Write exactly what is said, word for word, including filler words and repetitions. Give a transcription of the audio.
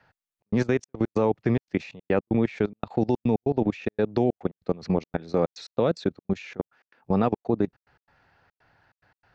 Мені здається, ви заоптимістичні. Я думаю, що на холодну голову ще довго ніхто не зможе аналізувати цю ситуацію, тому що вона виходить